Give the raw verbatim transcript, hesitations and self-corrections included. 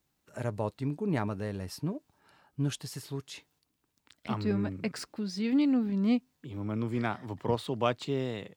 Работим го, няма да е лесно, но ще се случи. Ето имаме ексклюзивни новини. Имаме новина. Въпросът обаче е